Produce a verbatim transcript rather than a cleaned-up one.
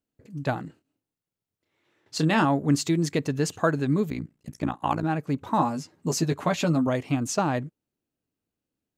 Done. So now when students get to this part of the movie, it's going to automatically pause. They'll see the question on the right-hand side.